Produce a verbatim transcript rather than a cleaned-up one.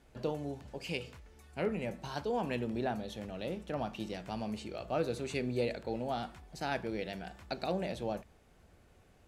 သုံးဘူး okay ငါတို့အနေနဲ့ဘာသုံးရမလဲလို့မေးလာမယ်ဆိုရင်တော့လေကျွန်တော်မှဖြေစရာဘာမှမရှိပါဘူးဘာလို့ဆို social media တွေအကုန်လုံးကအစားအပြောခဲ့တဲ့အတိုင်းမှာအကောင့်နဲ့အစိုးရ